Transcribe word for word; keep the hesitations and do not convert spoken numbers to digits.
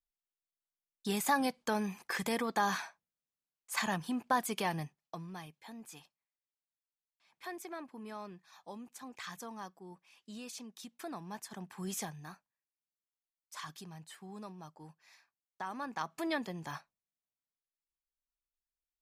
예상했던 그대로다. 사람 힘 빠지게 하는 엄마의 편지. 편지만 보면 엄청 다정하고 이해심 깊은 엄마처럼 보이지 않나? 자기만 좋은 엄마고 나만 나쁜 년 된다.